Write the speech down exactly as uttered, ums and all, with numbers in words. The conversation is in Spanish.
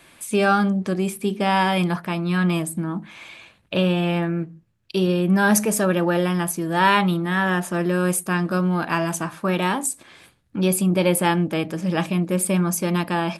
Acción turística en los cañones, ¿no? Eh, y no es que sobrevuelan la ciudad ni nada, solo están como a las afueras y es interesante. Entonces la gente se emociona cada vez